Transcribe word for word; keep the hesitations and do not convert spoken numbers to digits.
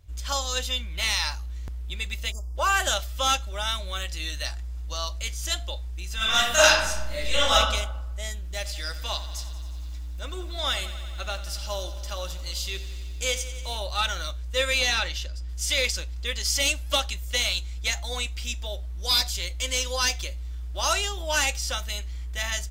television now. You may be thinking, why the fuck would I want to do that? Well, it's simple. These are my thoughts. If you don't like it, then that's your fault. Number one about this whole television issue is, oh, I don't know, they're reality shows. Seriously, they're the same fucking thing, yet only people watch it and they like it. Why do you like something that has